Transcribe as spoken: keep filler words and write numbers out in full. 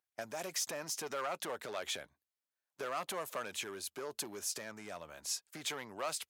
and that extends to their outdoor collection. Their outdoor furniture is built to withstand the elements, featuring rust